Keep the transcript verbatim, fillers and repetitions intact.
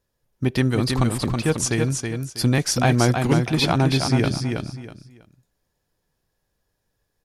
mit dem wir uns konfrontiert sehen, zunächst einmal gründlich analysieren.